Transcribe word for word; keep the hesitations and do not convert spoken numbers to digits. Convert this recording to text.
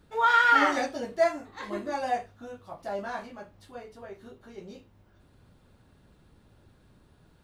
ว้าวอย่างตื่นเต้นเหมือนกันเลยคือขอบใจมากที่มาช่วยช่วยคือคืออย่างนี้